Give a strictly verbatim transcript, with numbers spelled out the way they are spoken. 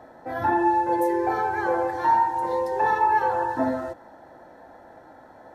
Tomorrow comes, tomorrow comes.